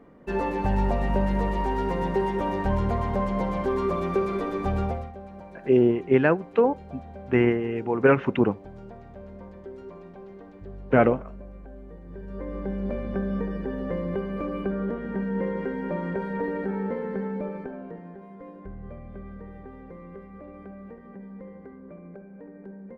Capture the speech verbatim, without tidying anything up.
Eh, el auto de Volver al Futuro. Claro.